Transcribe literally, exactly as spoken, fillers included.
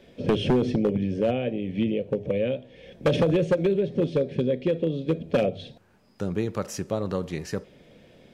as pessoas se mobilizarem e virem acompanhar, mas fazer essa mesma exposição que fez aqui a todos os deputados. Também participaram da audiência